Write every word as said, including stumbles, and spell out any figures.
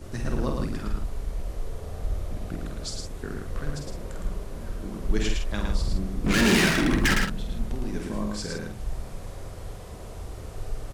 They had a lovely time. Because they're impressed and who wished Alice many happy returns. Bully the Frog said,